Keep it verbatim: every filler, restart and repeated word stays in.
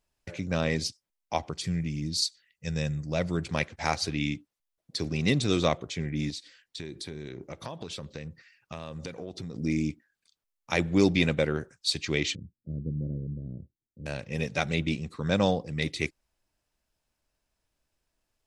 recognize opportunities and then leverage my capacity to lean into those opportunities to, to accomplish something, um, then ultimately I will be in a better situation than what I am now. Uh, and it, that may be incremental. It may take